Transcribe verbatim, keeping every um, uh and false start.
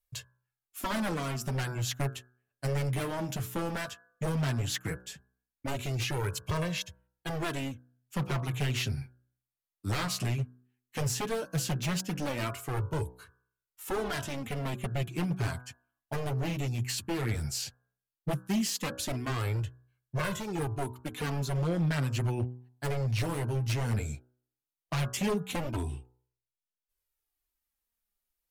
finalize the manuscript, and then go on to format your manuscript, making sure it's polished and ready for publication. Lastly, consider a suggested layout for a book. Formatting can make a big impact on the reading experience. With these steps in mind, writing your book becomes a more manageable and enjoyable journey. By Teal Kimball.